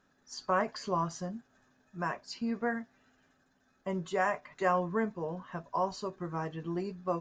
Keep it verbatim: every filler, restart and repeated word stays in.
Spike Slawson, Max Huber, and Jack Dalrymple have also provided lead vocals.